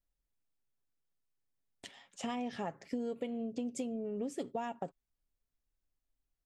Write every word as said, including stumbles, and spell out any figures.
ใช่ค่ะ คือเป็น จริง ๆ รู้สึกว่า ปัจ